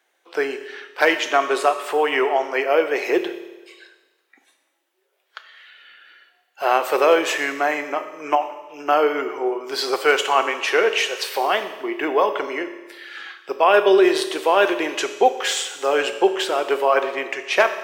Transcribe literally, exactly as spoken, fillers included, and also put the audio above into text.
the page numbers up for you on the overhead. Uh, for those who may not, not know, or this is the first time in church, that's fine, we do welcome you. The Bible is divided into books. Those books are divided into chapters.